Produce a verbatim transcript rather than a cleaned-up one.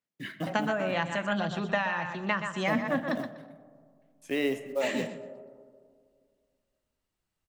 Tratando de hacernos la yuta gimnasia. Sí, sí, vale.